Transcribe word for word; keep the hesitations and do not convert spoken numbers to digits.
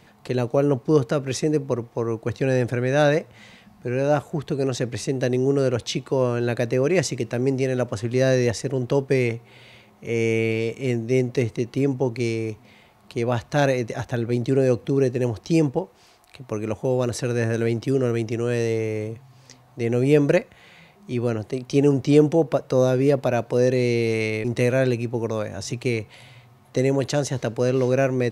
que en la cual no pudo estar presente por, por cuestiones de enfermedades, pero era justo que no se presenta ninguno de los chicos en la categoría, así que también tiene la posibilidad de hacer un tope eh, dentro de este tiempo que, que va a estar hasta el veintiuno de octubre. Tenemos tiempo, que porque los juegos van a ser desde el veintiuno al veintinueve de, de noviembre, y bueno, te, tiene un tiempo pa, todavía para poder eh, integrar el equipo cordobés, así que tenemos chance hasta poder lograr meter